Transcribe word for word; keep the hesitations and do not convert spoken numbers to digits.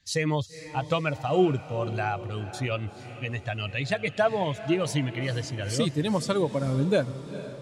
Agradecemos a Tomer Faur por la producción en esta nota. Y ya que estamos, Diego, sí, me querías decir algo. Sí, tenemos algo para vender.